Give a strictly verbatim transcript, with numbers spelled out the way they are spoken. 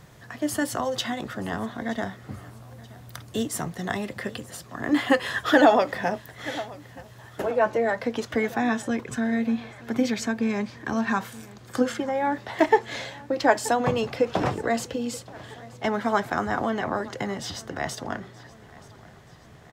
I guess that's all the chatting for now. I gotta eat something. I ate a cookie this morning when I woke up. We got through our cookies pretty fast. Look, it's already. But these are so good. I love how floofy they are. We tried so many cookie recipes, and we finally found that one that worked, and it's just the best one.